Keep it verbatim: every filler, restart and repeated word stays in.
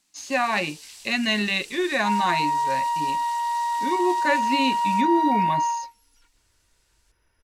sai enelle yvä naisa i ylkäsi juumas.